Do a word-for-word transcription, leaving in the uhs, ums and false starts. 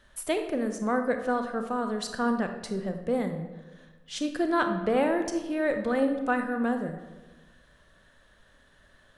Mistaken as Margaret felt her father's conduct to have been, she could not bear to hear it blamed by her mother.